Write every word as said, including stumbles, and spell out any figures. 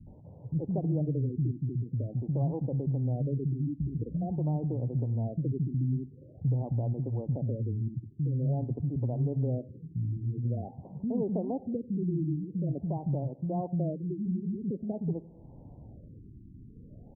it's got to be under the way to circumstances. So I hope that they can, uh, they can use it as a compromiser, or they can uh, figure to use to help uh, make it work out there in the hands of the people that live there. Yeah. Anyway, so let's get to the, the track uh, itself. Uh, the, the perspective